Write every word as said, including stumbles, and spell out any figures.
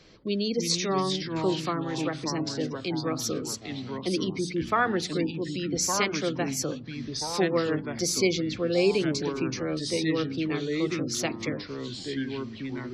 We need a strong pro-farmers representative in Brussels, and the E P P Farmers Group will be the central vessel for decisions relating to the future of the European agricultural sector.